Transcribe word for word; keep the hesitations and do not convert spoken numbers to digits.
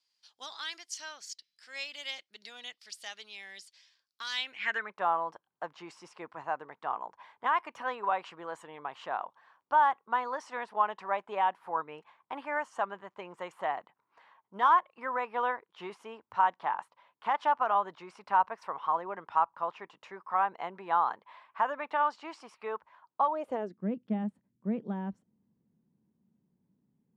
Well, I'm its host. Created it, been doing it for seven years. I'm Heather McDonald of Juicy Scoop with Heather McDonald. Now, I could tell you why you should be listening to my show, but my listeners wanted to write the ad for me, and here are some of the things they said. Not your regular Juicy podcast. Catch up on all the juicy topics from Hollywood and pop culture to true crime and beyond. Heather McDonald's Juicy Scoop always has great guests, great laughs,